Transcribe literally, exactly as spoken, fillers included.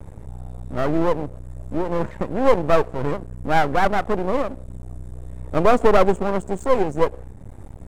No, you wouldn't, you wouldn't, you wouldn't vote for him. Now, God might put him in. And that's what I just want us to see, is that